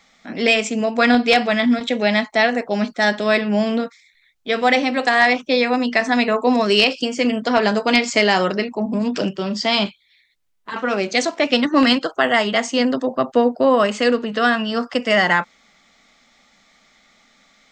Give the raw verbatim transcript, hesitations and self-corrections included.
Le decimos buenos días, buenas noches, buenas tardes, cómo está todo el mundo. Yo, por ejemplo, cada vez que llego a mi casa me quedo como diez, quince minutos hablando con el celador del conjunto, entonces aprovecha esos pequeños momentos para ir haciendo poco a poco ese grupito de amigos que te dará.